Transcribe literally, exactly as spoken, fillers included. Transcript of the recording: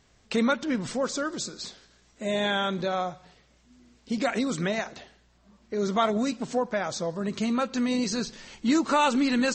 came up to me before services, and uh, he got he was mad. It was about a week before Passover, and he came up to me and he says, "You caused me to miss